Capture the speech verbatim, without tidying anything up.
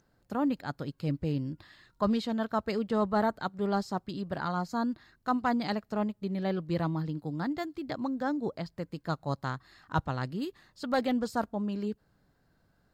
elektronik atau e-campaign. Komisioner K P U Jawa Barat Abdullah Sapii beralasan kampanye elektronik dinilai lebih ramah lingkungan dan tidak mengganggu estetika kota. Apalagi sebagian besar pemilih